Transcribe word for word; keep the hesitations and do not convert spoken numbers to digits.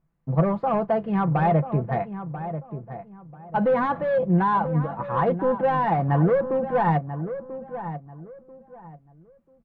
भरोसा होता है कि यहाँ बायर एक्टिव है, यहाँ बायर एक्टिव है। अब यहाँ पे ना हाई टूट रहा है, ना लो टूट रहा है, ना लो टूट रहा है, ना लो टूट रहा है, ना लो